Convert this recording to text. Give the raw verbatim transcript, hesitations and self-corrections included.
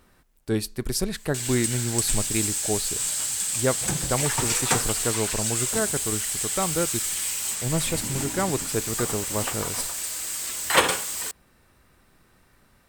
То есть ты представляешь, как бы на него смотрели косо? Я к тому, что вот ты сейчас рассказывал про мужика, который что-то там, да, то есть у нас сейчас к мужикам, вот, кстати, вот это вот ваша